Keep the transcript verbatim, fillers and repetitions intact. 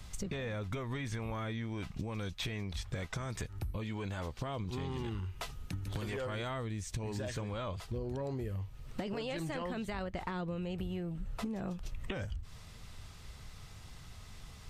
Yeah, a good reason why you would want to change that content, or you wouldn't have a problem changing mm. it when your priorities totally exactly. somewhere else. Little Romeo. Like when or your Jim son Jones? comes out with the album, maybe you, you know. Yeah.